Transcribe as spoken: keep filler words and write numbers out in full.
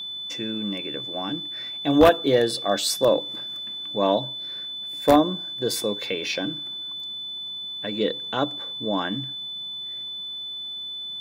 two, negative one. And what is our slope? Well, from this location, I get up one